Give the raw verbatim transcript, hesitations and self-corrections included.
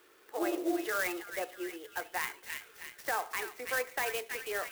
point during the beauty event. So I'm super excited to hear